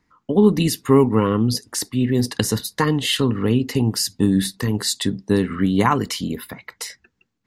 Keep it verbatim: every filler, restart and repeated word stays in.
All of these programs experienced a substantial ratings boost thanks to the reality effect.